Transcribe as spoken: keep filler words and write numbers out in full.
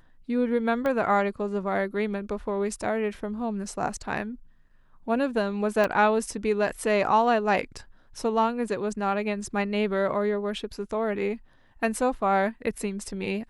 You would remember the articles of our agreement before we started from home this last time. One of them was that I was to be let say all I liked, so long as it was not against my neighbor or your worship's authority, and so far, it seems to me,